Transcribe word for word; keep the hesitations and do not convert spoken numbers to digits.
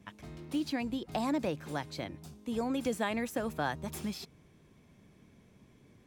featuring the Anabay collection, the only designer sofa that's machine